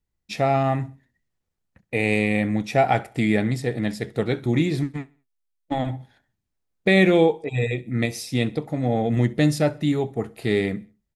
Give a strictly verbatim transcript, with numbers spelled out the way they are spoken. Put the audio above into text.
mucha, eh, mucha actividad en, mi se- en el sector de turismo, pero eh, me siento como muy pensativo porque